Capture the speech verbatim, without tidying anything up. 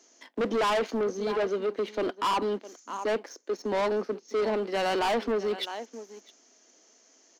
mit Live-Musik, also wirklich von abends sechs bis morgens um zehn haben die da Live-Musik.